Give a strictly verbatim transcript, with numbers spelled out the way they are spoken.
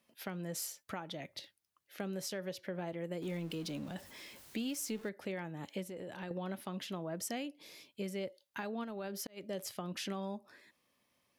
from this project, from the service provider that you're engaging with. Be super clear on that. Is it, I want a functional website? Is it, I want a website that's functional